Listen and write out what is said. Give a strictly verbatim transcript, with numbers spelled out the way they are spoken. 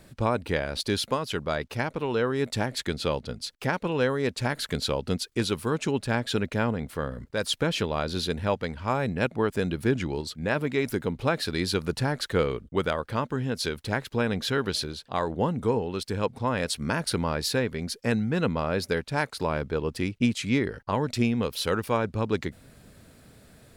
Podcast is sponsored by Capital Area Tax Consultants. Capital Area Tax Consultants is a virtual tax and accounting firm that specializes in helping high net worth individuals navigate the complexities of the tax code. With our comprehensive tax planning services, our one goal is to help clients maximize savings and minimize their tax liability each year. Our team of certified public